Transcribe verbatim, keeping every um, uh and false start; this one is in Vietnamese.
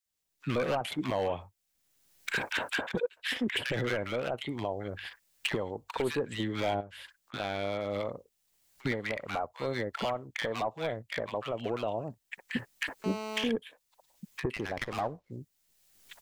Nỗi axit màu à? Em là nỗi axit màu rồi. Kiểu câu chuyện gì mà là người mẹ bảo với người con cái bóng này, cái bóng là bố nó. Thế thì là cái bóng.